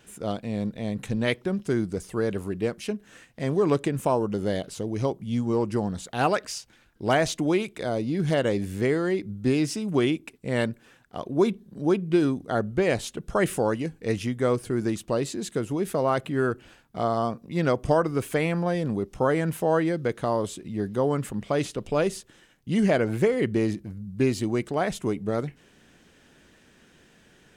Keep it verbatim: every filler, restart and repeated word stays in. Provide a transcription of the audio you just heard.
uh, and, and connect them through the thread of redemption. And we're looking forward to that. So we hope you will join us. Alex, last week uh, you had a very busy week, and uh, we we do our best to pray for you as you go through these places, because we feel like you're uh, you know, part of the family, and we're praying for you because you're going from place to place. You had a very busy, busy week last week, brother.